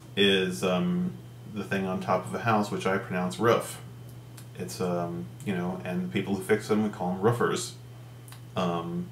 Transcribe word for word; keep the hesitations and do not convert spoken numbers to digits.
is um, the thing on top of a house, which I pronounce roof. It's, um, you know, and the people who fix them, we call them roofers. Um,